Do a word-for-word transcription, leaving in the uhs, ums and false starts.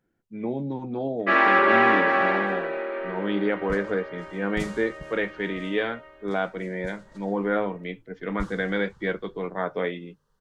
No, no, no, terrible, no, no me iría por eso, definitivamente preferiría la primera, no volver a dormir, prefiero mantenerme despierto todo el rato ahí